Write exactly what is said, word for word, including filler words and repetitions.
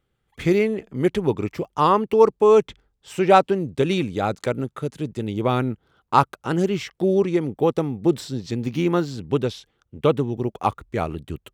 پھِرِنۍ مِٹھٕ وگرٕ چھُ عام طور پٲٹھۍ سُجاتٕنۍ دٔلیٖل یاد کرنہٕ خٲطرٕ دِنہٕ یِوان، اکھ اَنہرِش کوٗر ییٚمۍ گوتم بدھ سنٛز زِنٛدگی منٛز بدھس دۄدٕ وگرُک اکھ پیالہٕ دِیُت۔